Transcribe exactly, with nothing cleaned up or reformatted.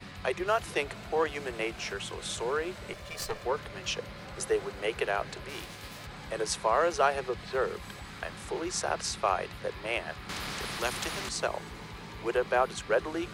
I do not think poor human nature so sorry a piece of workmanship as they would make it out to be, and as far as I have observed, I am fully satisfied that man, if left to himself, would about as readily